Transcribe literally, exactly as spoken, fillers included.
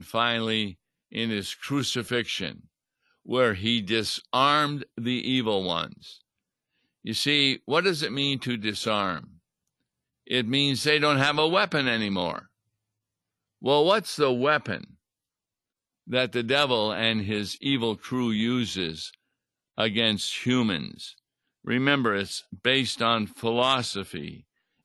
finally, in his crucifixion, where he disarmed the evil ones. You see, what does it mean to disarm? It means they don't have a weapon anymore. Well, what's the weapon that the devil and his evil crew uses against humans? Remember, it's based on philosophy